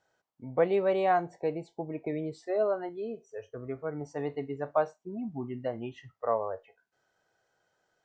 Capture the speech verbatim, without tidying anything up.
Боливарианская республика Венесуэла надеется, что в реформе Совета Безопасности не будет дальнейших проволочек.